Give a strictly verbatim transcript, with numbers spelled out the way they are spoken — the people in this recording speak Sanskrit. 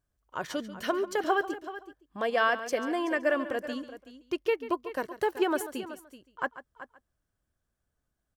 अशुद्धं च भवति। मया चेन्नैनगरं प्रति टिकेट् बुक् कर्तव्यमस्ति।